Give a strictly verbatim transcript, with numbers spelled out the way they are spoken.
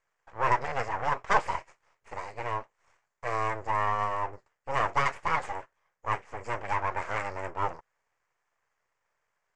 what it means is a real perfect today, you know, and, um, you know, that's faster, like, for example, that one behind him in Baltimore.